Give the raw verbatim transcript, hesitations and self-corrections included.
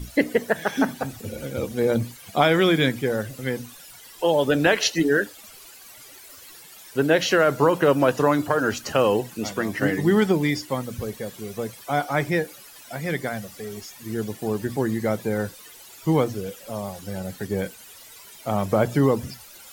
Oh, man. I really didn't care. I mean, oh, the next year, the next year I broke up my throwing partner's toe in spring training. We, we were the least fun to play catch with. Like I, I hit, I hit a guy in the face the year before, before you got there. Who was it? Oh man, I forget. Uh, but I threw a